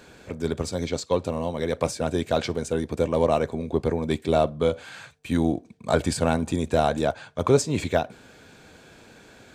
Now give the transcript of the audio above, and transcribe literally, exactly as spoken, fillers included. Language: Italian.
delle persone che ci ascoltano, no? Magari appassionate di calcio, pensare di poter lavorare comunque per uno dei club più altisonanti in Italia, ma cosa significa